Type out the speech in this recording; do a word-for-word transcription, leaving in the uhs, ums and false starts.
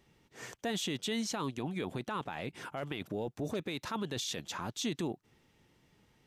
但是真相永远会大白，而美国不会被他们的审查制度